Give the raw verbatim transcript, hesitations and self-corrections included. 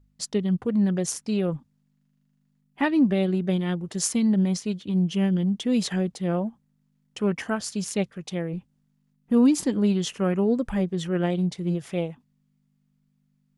stood and put in the Bastille. Having barely been able to send a message in German to his hotel to a trusty secretary, who instantly destroyed all the papers relating to the affair.